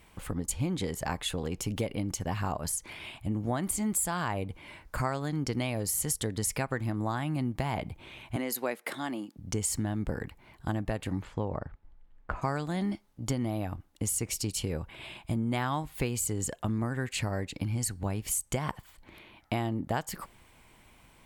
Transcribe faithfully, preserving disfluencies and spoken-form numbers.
from its hinges, actually, to get into the house. And once inside, Carlin DeNeo's sister discovered him lying in bed and his wife Connie dismembered on a bedroom floor. Carlin DeNeo is sixty-two and now faces a murder charge in his wife's death. And that's